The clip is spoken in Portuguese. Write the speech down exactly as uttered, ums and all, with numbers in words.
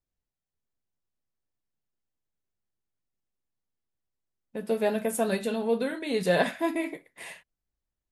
Eu tô vendo que essa noite eu não vou dormir já.